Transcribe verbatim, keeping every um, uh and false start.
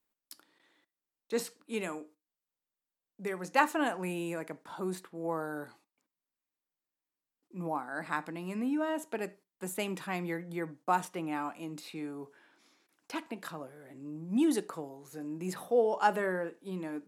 just, you know, there was definitely like a post-war noir happening in the U S, but at the same time, you're you're busting out into Technicolor and musicals and these whole other, you know,